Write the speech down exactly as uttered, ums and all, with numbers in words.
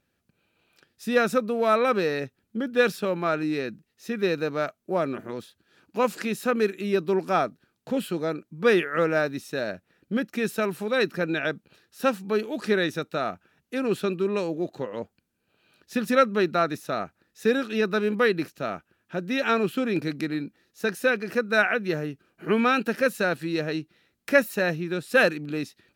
siyaasaddu waa labee mid reer Soomaaliyeed sideedaba waa nuxuus qofkii samir iyo dulqaad ku sugan bay colaadisaa midkii salfudaydka neceb saf bay u kiraysataa inuu sanduulo ugu kaco silsilad bay daadisaa sariiq iyo dabin bay dhigtaa haddii aanu surinka gelin sagsaaga ka daacad yahay xumaanta ka saafi yahay ka saahido saar ibliis